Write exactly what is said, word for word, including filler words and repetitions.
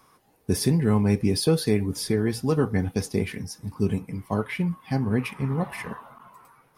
The syndrome may be associated with serious liver manifestations, including infarction, hemorrhage, and rupture.